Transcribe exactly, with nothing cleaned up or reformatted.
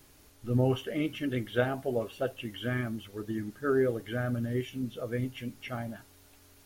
The most ancient example of such exams were the imperial examinations of ancient China.